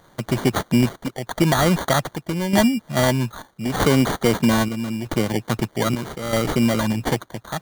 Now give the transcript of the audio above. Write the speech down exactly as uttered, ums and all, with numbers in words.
die, die optimalen Startbedingungen. Ähm, wie schon, dass man, wenn man mit Europa geboren ist, äh, schon mal einen Jackpot hat.